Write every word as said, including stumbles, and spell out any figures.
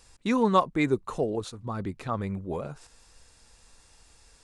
You will not be the cause of my becoming worth.